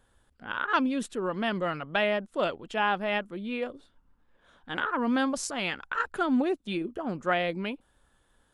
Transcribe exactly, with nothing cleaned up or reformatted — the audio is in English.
I'm used to remembering a bad foot, which I've had for years. And I remember saying, I come with you, don't drag me.